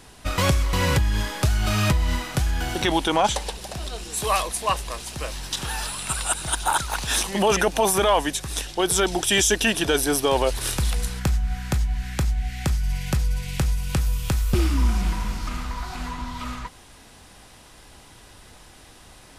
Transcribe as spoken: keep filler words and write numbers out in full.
Jakie buty masz? Sła, od Sławka, super. Możesz go pozdrowić. Powiedz, że Bóg ci jeszcze kijki dać zjazdowe.